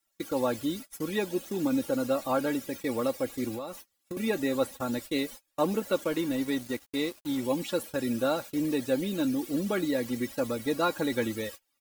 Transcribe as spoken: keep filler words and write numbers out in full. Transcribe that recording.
ವಾರ್ಷಿಕವಾಗಿ ಸೂರ್ಯಗುತ್ತು ಮನೆತನದ ಆಡಳಿತಕ್ಕೆ ಒಳಪಟ್ಟಿರುವ ಸೂರ್ಯ ದೇವಸ್ಥಾನಕ್ಕೆ ಅಮೃತಪಡಿ ನೈವೇದ್ಯಕ್ಕೆ ಈ ವಂಶಸ್ಥರಿಂದ ಹಿಂದೆ ಜಮೀನನ್ನು ಉಂಬಳಿಯಾಗಿ ಬಿಟ್ಟ ಬಗ್ಗೆ ದಾಖಲೆಗಳಿವೆ.